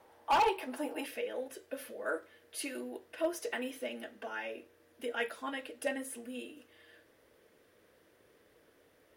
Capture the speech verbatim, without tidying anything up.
I completely failed before to post anything by the iconic Dennis Lee.